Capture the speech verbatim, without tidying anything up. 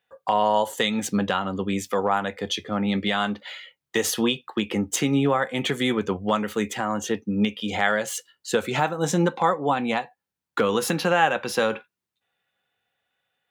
all things Madonna, Louise, Veronica, Ciccone, and beyond. This week, we continue our interview with the wonderfully talented Nikki Harris. So if you haven't listened to part one yet, go listen to that episode.